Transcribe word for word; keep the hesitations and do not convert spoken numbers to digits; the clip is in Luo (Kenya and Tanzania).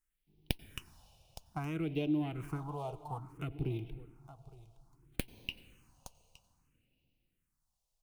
Ahero Januar, Februar kod April.